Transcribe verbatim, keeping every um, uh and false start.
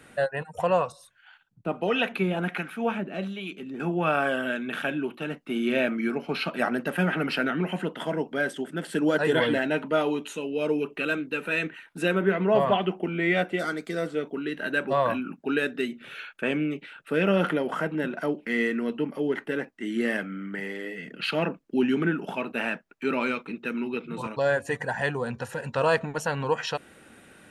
يعني وخلاص. طب بقول لك ايه، انا كان في واحد قال لي اللي هو نخلوا ثلاث ايام يروحوا ش... يعني انت فاهم، احنا مش هنعملوا حفله تخرج بس وفي نفس الوقت ايوه ايوه. رحله هناك بقى ويتصوروا والكلام ده، فاهم؟ زي ما بيعملوها في اه بعض الكليات يعني كده، زي كليه اداب اه والكليات دي، فاهمني؟ فايه رايك لو خدنا الأو... اه نودهم اول ثلاث ايام اه شرم واليومين الاخر دهب؟ ايه رايك انت من وجهه نظرك؟ والله فكره حلوه. انت ف... انت رايك مثلا نروح شرم